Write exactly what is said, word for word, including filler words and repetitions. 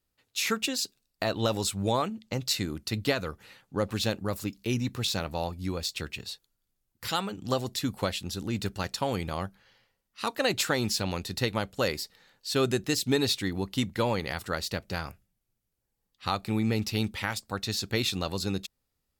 Churches at levels one and two together represent roughly eighty percent of all U S churches. Common level two questions that lead to plateauing are, how can I train someone to take my place so that this ministry will keep going after I step down? How can we maintain past participation levels in the church?